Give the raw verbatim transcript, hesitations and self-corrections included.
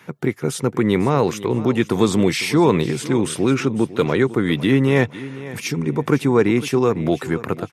прекрасно понимал, что он будет возмущен, если услышит, будто мое поведение в чем-либо противоречило букве протокола.